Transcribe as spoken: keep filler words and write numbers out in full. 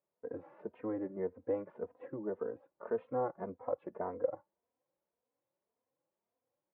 is situated near the banks of two rivers, Krishna and Panchaganga.